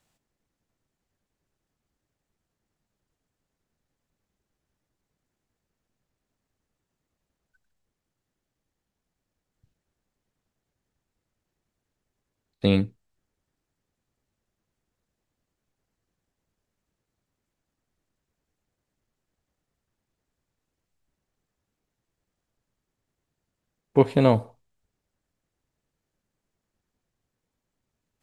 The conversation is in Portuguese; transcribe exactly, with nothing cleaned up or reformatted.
Sim. Por que não?